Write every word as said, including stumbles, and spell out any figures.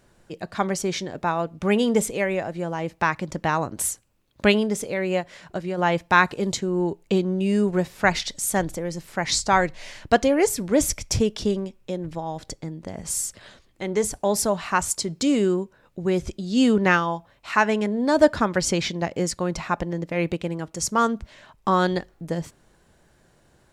a conversation about bringing this area of your life back into balance, bringing this area of your life back into a new, refreshed sense. There is a fresh start, but there is risk-taking involved in this. And this also has to do with you now having another conversation that is going to happen in the very beginning of this month on the